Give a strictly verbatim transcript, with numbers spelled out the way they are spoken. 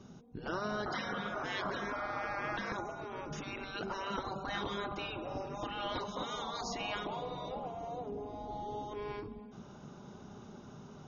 لا جرم أنهم في الآخرة هم الخاسرون.